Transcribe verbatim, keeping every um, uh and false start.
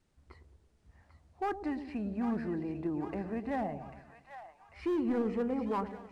What does she usually do every day? She usually washes